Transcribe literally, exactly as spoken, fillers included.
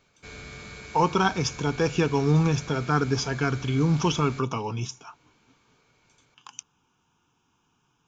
Otra estrategia común es tratar de sacar triunfos al protagonista.